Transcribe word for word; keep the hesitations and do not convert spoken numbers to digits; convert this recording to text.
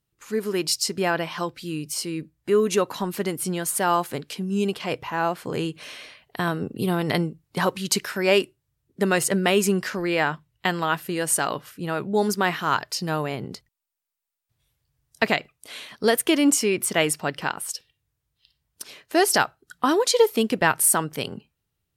privileged to be able to help you to build your confidence in yourself and communicate powerfully, um, you know, and, and help you to create the most amazing career and life for yourself. You know, it warms my heart to no end. Okay, let's get into today's podcast. First up, I want you to think about something